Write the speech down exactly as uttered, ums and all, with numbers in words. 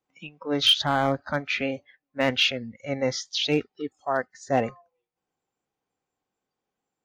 English-style country mansion in a stately park setting.